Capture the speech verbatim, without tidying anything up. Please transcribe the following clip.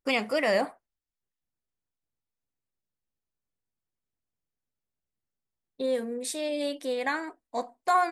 그냥 끓여요? 이 음식이랑 어떤